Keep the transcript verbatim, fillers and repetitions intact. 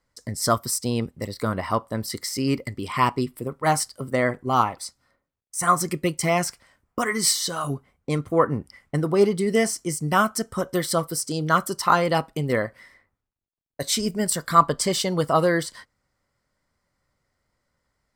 and self-esteem that is going to help them succeed and be happy for the rest of their lives. Sounds like a big task, but it is so important. And the way to do this is not to put their self-esteem, not to tie it up in their achievements or competition with others.